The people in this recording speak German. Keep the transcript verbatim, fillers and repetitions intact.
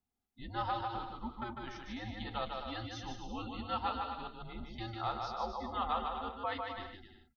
Innerhalb der Gruppe bestehen Hierarchien sowohl innerhalb der Männchen als auch innerhalb der Weibchen.